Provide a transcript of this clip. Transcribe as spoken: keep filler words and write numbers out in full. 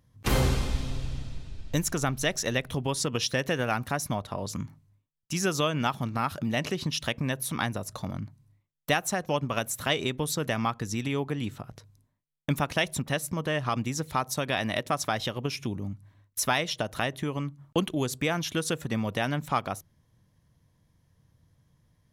Insgesamt sechs Elektrobusse bestellte der Landkreis Nordhausen. Diese sollen nach und nach im ländlichen Streckennetz zum Einsatz kommen. Derzeit wurden bereits drei E-Busse der Marke Sileo geliefert. Im Vergleich zum Testmodell haben diese Fahrzeuge eine etwas weichere Bestuhlung, zwei statt drei Türen und U S B-Anschlüsse für den modernen Fahrgast.